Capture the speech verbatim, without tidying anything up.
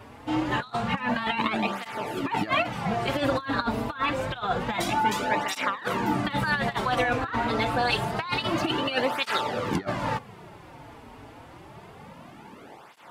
Now Parramatta and Access Express. Yep. This is one of five stores that Access Express has. That's not that weather apart, and they're slowly expanding and taking over cities. Yep.